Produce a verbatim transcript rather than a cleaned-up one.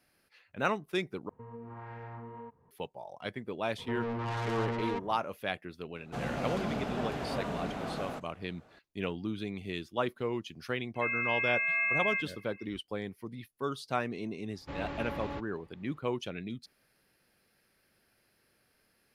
And I don't think that football. I think that last year there were a lot of factors that went into there. I won't even get into like the psychological stuff about him, you know, losing his life coach and training partner and all that. But how about just yeah. the fact that he was playing for the first time in, in his N F L career with a new coach on a new team?